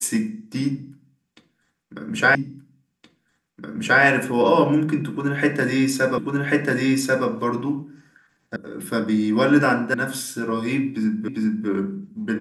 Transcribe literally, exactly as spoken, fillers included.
جديد. مش عارف مش عارف هو اه ممكن تكون الحتة دي سبب تكون الحتة دي سبب برضو. فبيولد عندنا نفس رهيب ب- ب- ب-